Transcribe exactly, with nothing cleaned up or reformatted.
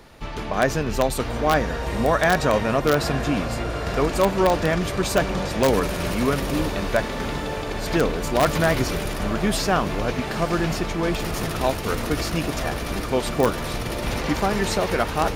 The Bison is also quieter and more agile than other S M Gs, though its overall damage per second is lower than the U M P and Vector. Still, its large magazine and reduced sound will have you covered in situations that call for a quick sneak attack in close quarters. If you find yourself at a hot